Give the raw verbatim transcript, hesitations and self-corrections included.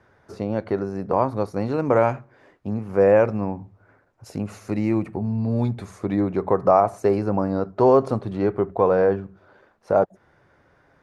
assim, aqueles idosos, não gosto nem de lembrar. Inverno, assim, frio, tipo, muito frio, de acordar às seis da manhã todo santo dia para ir pro colégio, sabe?